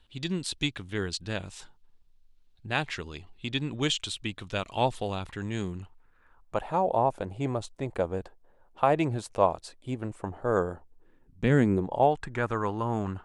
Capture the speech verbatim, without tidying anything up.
He didn't speak of Vera's death. Naturally, he didn't wish to speak of that awful afternoon, but how often he must think of it, hiding his thoughts even from her, bearing them all together alone.